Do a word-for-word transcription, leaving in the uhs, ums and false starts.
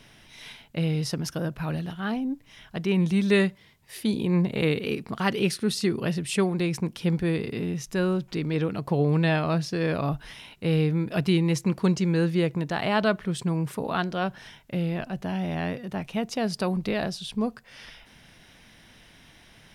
øh, som er skrevet af Paula Larraín. Og det er en lille, fin, øh, ret eksklusiv reception. Det er ikke sådan et kæmpe øh, sted. Det er midt under corona også, og, øh, og det er næsten kun de medvirkende, der er der, plus nogle få andre. Øh, og der er, der er Katja, der står hun der, er så smuk.